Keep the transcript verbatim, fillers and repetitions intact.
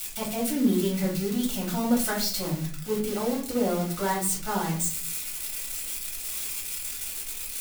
At every meeting her beauty came home afresh to him, with the old thrill of glad surprise.